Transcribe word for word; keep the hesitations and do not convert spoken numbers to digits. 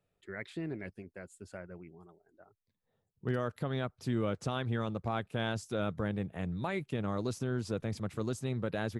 direction. And I think that's the side that we want to land on. We are coming up to uh, time here on the podcast, uh, Brandon and Mike, and our listeners. Uh, thanks so much for listening. But as we